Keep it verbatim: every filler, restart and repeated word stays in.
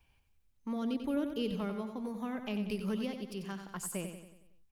মণিপুৰত এই ধৰ্মসমূহৰ এক দীঘলীয়া ইতিহাস আছে।